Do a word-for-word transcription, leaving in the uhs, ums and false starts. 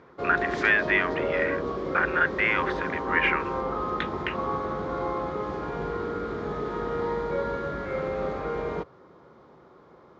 On the first day of the year and a day of celebration.